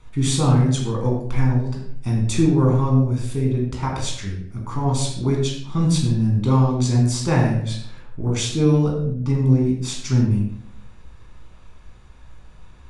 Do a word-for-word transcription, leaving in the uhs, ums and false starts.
Two sides were oak-paneled, and two were hung with faded tapestry, across which huntsmen and dogs and stags were still dimly streaming.